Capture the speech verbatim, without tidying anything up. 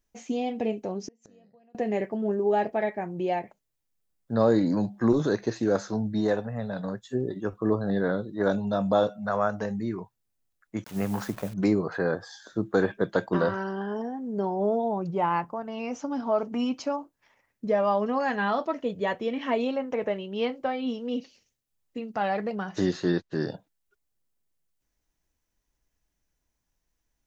siempre, entonces sí es bueno tener como un lugar para cambiar. No, y un plus es que si vas un viernes en la noche, ellos por lo general llevan una, ba- una banda en vivo y tienen música en vivo, o sea, es súper espectacular. Ah, no, ya con eso, mejor dicho, ya va uno ganado porque ya tienes ahí el entretenimiento ahí mismo, sin pagar de Sí, más. sí, sí.